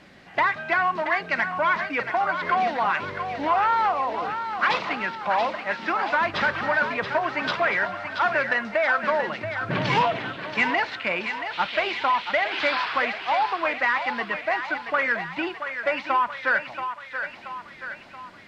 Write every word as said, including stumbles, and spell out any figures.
Back down the rink and across the opponent's goal line. Whoa! Icing is called as soon as I touch one of the opposing players other than their goalie. In this case, a face-off then takes place all the way back in the defensive player's deep face-off circle.